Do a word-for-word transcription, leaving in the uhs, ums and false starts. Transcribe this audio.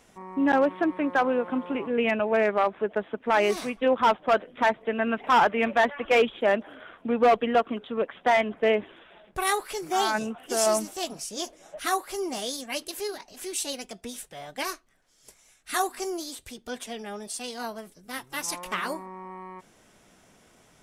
No, it's something that we were completely unaware of with the suppliers. We do have product testing, and as part of the investigation, we will be looking to extend this. But how can they? And, this uh, is the thing, see? How can they, right? If you if you say like a beef burger, how can these people turn around and say, oh, well, that that's a cow?